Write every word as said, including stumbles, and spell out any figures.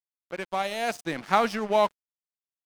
But if I ask them, how's your walk